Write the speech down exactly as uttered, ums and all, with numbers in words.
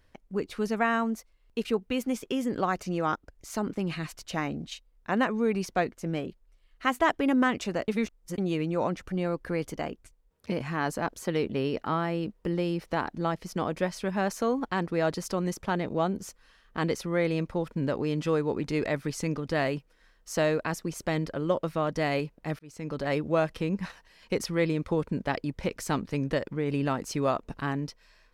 which was around, if your business isn't lighting you up, something has to change. And that really spoke to me. Has that been a mantra that you've used you in your entrepreneurial career to date? It has, absolutely. I believe that life is not a dress rehearsal and we are just on this planet once. And it's really important that we enjoy what we do every single day. So as we spend a lot of our day, every single day, working, it's really important that you pick something that really lights you up. And